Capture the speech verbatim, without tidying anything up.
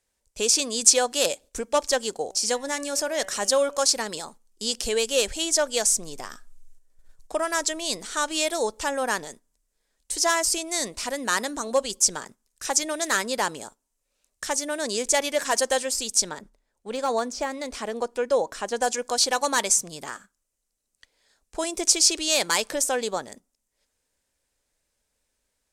대신 이 지역에 불법적이고 지저분한 요소를 가져올 것이라며 이 계획에 회의적이었습니다. 코로나 주민 하비에르 오탈로라는 투자할 수 있는 다른 많은 방법이 있지만 카지노는 아니라며 카지노는 일자리를 가져다 줄 수 있지만 우리가 원치 않는 다른 것들도 가져다 줄 것이라고 말했습니다. 포인트 칠십이의 마이클 설리번은